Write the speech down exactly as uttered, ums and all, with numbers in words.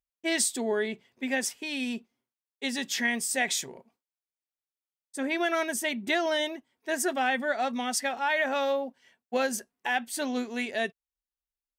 his story because he is a transsexual. So he went on to say Dylan, the survivor of Moscow, Idaho, was absolutely a